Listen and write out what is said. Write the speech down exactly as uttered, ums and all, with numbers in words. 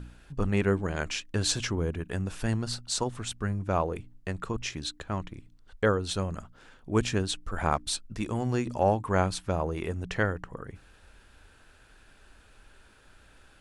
Bonita Ranch is situated in the famous Sulphur Spring Valley in Cochise County, Arizona, which is perhaps the only all-grass valley in the territory.